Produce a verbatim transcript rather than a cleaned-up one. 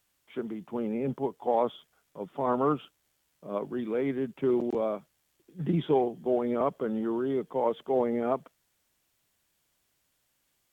between input costs of farmers uh, related to uh, diesel going up and urea costs going up.